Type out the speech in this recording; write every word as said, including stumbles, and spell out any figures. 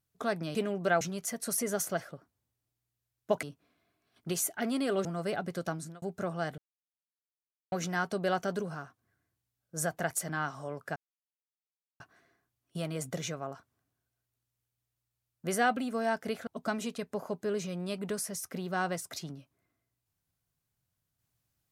Kladně kynul Braužnice, co si zaslechl. Poký, když z Aniny Ložunovi, aby to tam znovu prohlédl. Možná to byla ta druhá. Zatracená holka. Jen je zdržovala. Vyzáblý voják rychle okamžitě pochopil, že někdo se skrývá ve skříni.